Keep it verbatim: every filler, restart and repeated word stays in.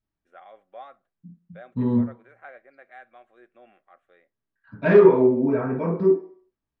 يزعقوا في بعض، فاهم، مم. تتفرج وتضحك كأنك قاعد معاهم في اوضه نومهم حرفيا. ايوه، ويعني برضو